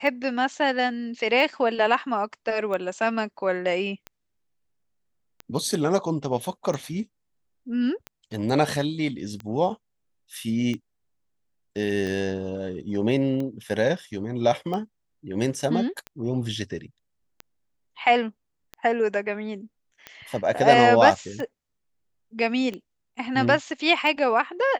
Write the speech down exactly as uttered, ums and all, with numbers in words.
تحب مثلا فراخ ولا لحمة اكتر ولا سمك ولا ايه؟ بص، اللي انا كنت بفكر فيه امم. ان انا اخلي الاسبوع في آه، يومين فراخ، يومين لحمة، يومين امم. سمك، ويوم فيجيتيري. حلو. حلو، ده جميل. فابقى كده آه نوعت بس يعني. جميل. احنا مم. بس في حاجة واحدة.